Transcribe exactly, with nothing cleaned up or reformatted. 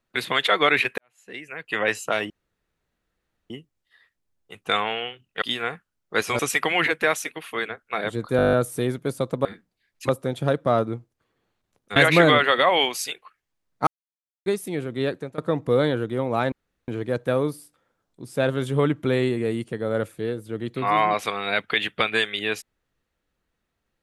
Principalmente agora, o G T A seis, né? Que vai sair. Então, aqui, né? Vai ser assim como o G T A cinco foi, né? Na época. G T A seis o pessoal tá ba- bastante hypado. Mas, Já chegou mano, a jogar o cinco? joguei sim, eu joguei tanto a campanha, joguei online, joguei até os, os servers de roleplay aí que a galera fez, joguei todos os. Nossa, mano, na época de pandemia,